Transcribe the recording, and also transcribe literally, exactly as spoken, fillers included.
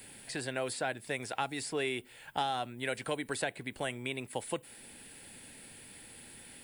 X's and O's side of things, obviously, um, you know, Jacoby Brissett could be playing meaningful football.